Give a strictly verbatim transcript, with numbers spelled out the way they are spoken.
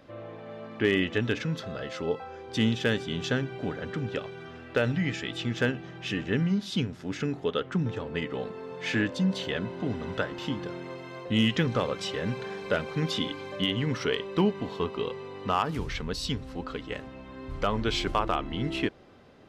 对人的生存来说，金山银山固然重要，但绿水青山是人民幸福生活的重要内容，是金钱不能代替的。你挣到了钱，但空气、饮用水都不合格，哪有什么幸福可言？党的十八大明确